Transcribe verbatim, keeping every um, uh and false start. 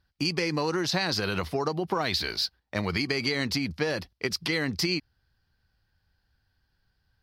eBay Motors has it at affordable prices. And with eBay Guaranteed Fit, it's guaranteed.